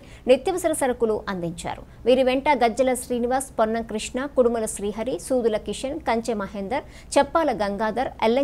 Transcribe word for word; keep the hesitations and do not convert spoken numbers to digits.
నిత్యావసర సరుకులు అందించారు. వీరి వెంట గజ్జల శ్రీనివాస్, పొన్నం కృష్ణ, కుడుమల శ్రీహరి, సూదుల కిషన్, కంచె మహేందర్, చెప్పాల గంగాధర్, ఎల్